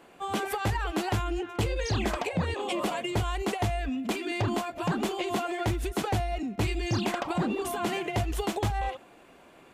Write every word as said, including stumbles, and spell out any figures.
For long, long, give me more, give me more. If I demand them, give me more, pa more. If I money fi spend, give me more, pa more. Solid them for go.